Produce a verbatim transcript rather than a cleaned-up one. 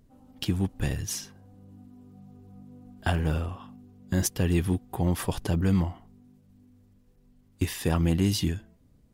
qui vous pèse. Alors, installez-vous confortablement et fermez les yeux.